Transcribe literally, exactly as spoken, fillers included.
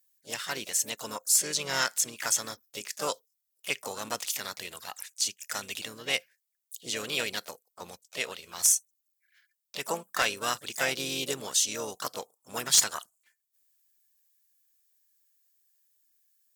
やはりですね、この数字が積み重なっていくと、結構頑張ってきたなというのが実感できるので、非常に良いなと思っております。で、今回は振り返りでもしようかと思いましたが、